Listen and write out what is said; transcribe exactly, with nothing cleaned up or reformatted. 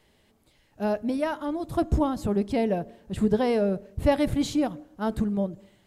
Euh, mais il y a un autre point sur lequel je voudrais euh, faire réfléchir hein, tout le monde.